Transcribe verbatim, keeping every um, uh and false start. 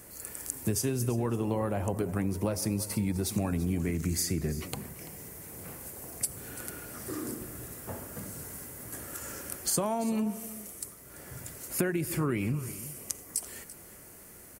This is the word of the Lord. I hope it brings blessings to you this morning. You may be seated. Psalm thirty-three